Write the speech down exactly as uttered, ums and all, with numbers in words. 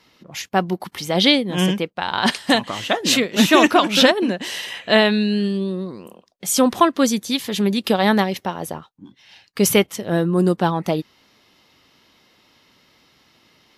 Bon, je suis pas beaucoup plus âgée, donc mmh. c'était pas. Je suis encore jeune. je, je suis encore jeune. Euh, si on prend le positif, je me dis que rien n'arrive par hasard, que cette euh, monoparentalité